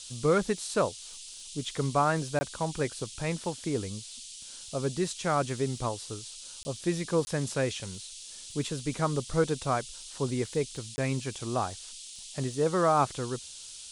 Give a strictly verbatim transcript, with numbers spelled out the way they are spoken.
birth itself, which combines that complex of painful feelings, of a discharge of impulses, of physical sensations, which has become the prototype for the effect of danger to life, and is ever after re-